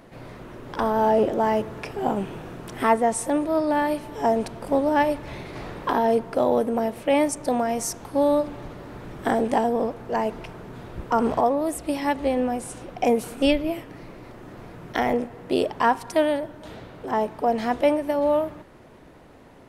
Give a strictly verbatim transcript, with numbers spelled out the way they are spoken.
I like um, has a simple life and cool life. I go with my friends to my school, and I will like I'm always be happy in my in Syria, and be after like when happening the war.